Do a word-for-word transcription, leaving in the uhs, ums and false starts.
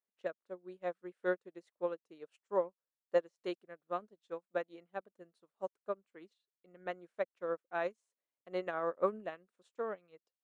chapter, we have referred to this quality of straw that is taken advantage of by the inhabitants of hot countries in the manufacture of ice and in our own land for storing it.